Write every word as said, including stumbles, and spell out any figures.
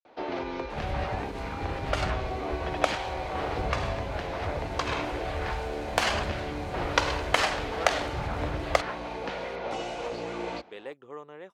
বেলেগ ধৰণেৰে